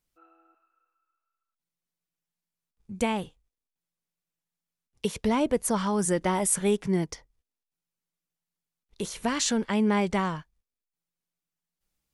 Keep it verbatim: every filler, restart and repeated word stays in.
Day. Ich bleibe zu Hause, da es regnet. Ich war schon einmal da.